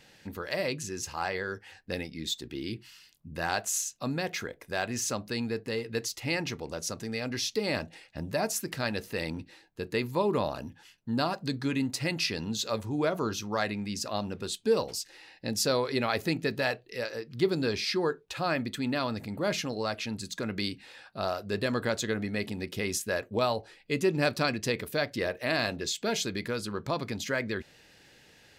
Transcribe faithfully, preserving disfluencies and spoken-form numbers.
for eggs is higher than it used to be. That's a metric. That is something that they, that's tangible. That's something they understand. And that's the kind of thing that they vote on, not the good intentions of whoever's writing these omnibus bills. And so, you know, I think that that, uh, given the short time between now and the congressional elections, it's going to be, uh, the Democrats are going to be making the case that, well, it didn't have time to take effect yet. And especially because the Republicans dragged their